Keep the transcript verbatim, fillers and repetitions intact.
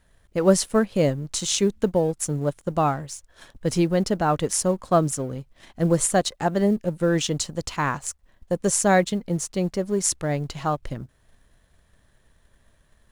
It was for him to shoot the bolts and lift the bars, but he went about it so clumsily and with such evident aversion to the task that the sergeant instinctively sprang to help him.